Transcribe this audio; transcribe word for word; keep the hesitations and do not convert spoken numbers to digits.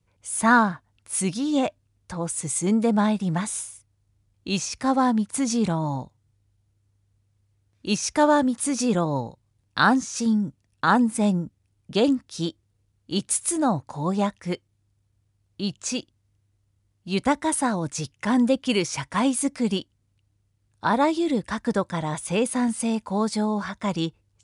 さあ次へと進んでまいります。石川光次郎。石川光次郎、安心、安全、元気、いつつの公約。いち、豊かさを実感できる社会づくり。あらゆる角度から生産性向上を図り、